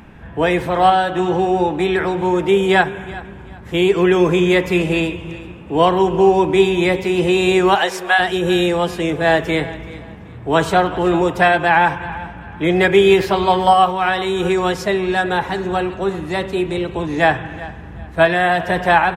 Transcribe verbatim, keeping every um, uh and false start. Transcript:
وإفراده بالعبودية في ألوهيته وربوبيته وأسمائه وصفاته. وشرط المتابعة للنبي صلى الله عليه وسلم حذو القذة بالقذة، فلا تتعب